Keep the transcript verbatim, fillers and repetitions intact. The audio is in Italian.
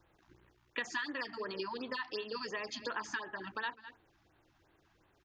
Cassandra, Adone, Leonida e il loro esercito assaltano il palazzo